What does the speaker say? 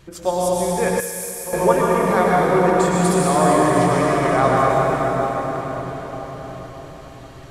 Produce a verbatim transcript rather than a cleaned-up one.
This falls to this. But what if you have more than two scenarios?